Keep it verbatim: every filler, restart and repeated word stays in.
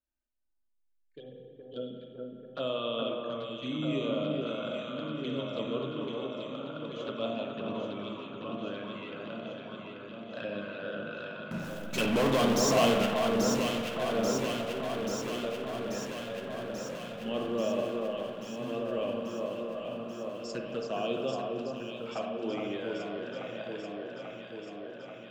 آه كان في آه كان في نقطة برضو آه شبهها كده برضو برضو يعني آه كان برضو عن الصعايدة عن الصعايدة عن الصعايدة عن الصعايدة مرة مرة ستة صعايدة حبوا ي-